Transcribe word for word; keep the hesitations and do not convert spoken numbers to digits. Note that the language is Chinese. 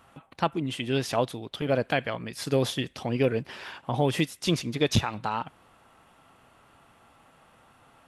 他不允许就是小组推派的代表每次都是同一个人，然后去进行这个抢答。